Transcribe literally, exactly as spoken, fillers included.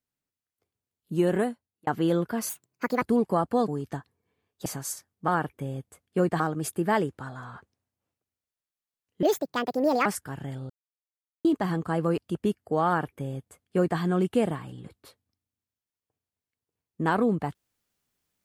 Jörö ja Vilkas hakivat tulkoa polpuita ja sas vaarteet, joita halmisti Välipalaa. Lystikkään teki mieli askarrella. Niinpä hän kaivoikin pikku aarteet, joita hän oli keräillyt. Narunpät